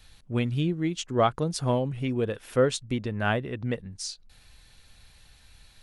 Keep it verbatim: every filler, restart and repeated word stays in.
When he reached Rockland's home, he would at first be denied admittance.